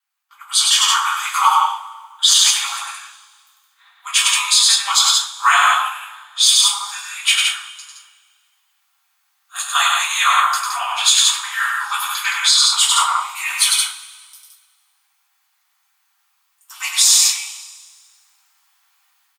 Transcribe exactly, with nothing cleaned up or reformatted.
It was a tumor that they call stimulated, which means it wasn't round and smooth in nature. At night, the archaeologist who appeared with the figures was probably cancer.